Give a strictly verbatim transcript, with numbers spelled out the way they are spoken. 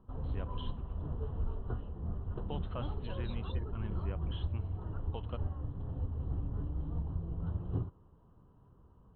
yapmıştım. Podcast üzerine içerik analizi yapmıştım. Podcast